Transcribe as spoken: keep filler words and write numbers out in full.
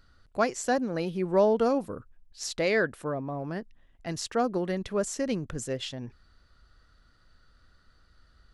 Quite suddenly he rolled over, stared for a moment, and struggled into a sitting position.